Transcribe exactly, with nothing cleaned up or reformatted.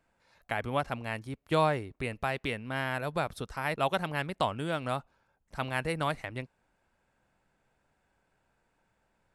กลายเป็นว่าทำงานยิบย่อยเปลี่ยนไปเปลี่ยนมาแล้วแบบสุดท้ายเราก็ทำงานไม่ต่อเนื่องเนาะทำงานได้น้อยแถมยัง